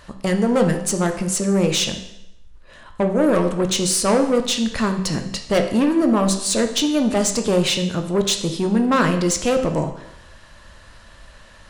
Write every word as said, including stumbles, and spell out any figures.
and the limits of our consideration. A world which is so rich in content that even the most searching investigation of which the human mind is capable